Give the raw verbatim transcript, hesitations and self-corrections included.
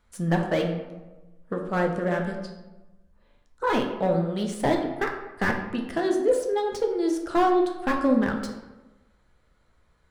"It's nothing," replied the rabbit. "I only said crack, crack, because this mountain is called Crackle Mountain."